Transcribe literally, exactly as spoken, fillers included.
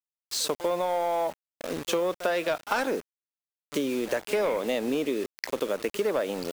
そこの状態があるっていうだけをね見ることができればいいんです